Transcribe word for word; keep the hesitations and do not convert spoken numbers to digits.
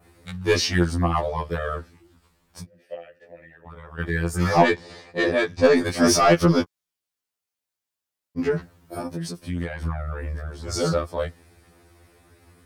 this year's model of their five twenty or whatever it is. And it, it, it, tell you the truth, aside from the Ranger, uh, there's a few guys running Rangers and stuff like